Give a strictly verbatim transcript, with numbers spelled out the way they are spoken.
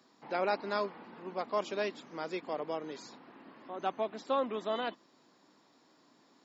دولت نو رو به کار شده، مزه کاروبار نیست. در پاکستان روزانه